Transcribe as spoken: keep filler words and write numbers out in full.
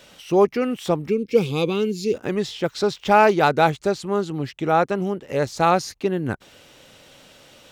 سونچُن سمجُھن چھُ ہاوان زِ أمِس شخصَس چھا یاداشتَس منٛز مشکلاتَن ہُنٛد احساس کِنہٕ نَہ۔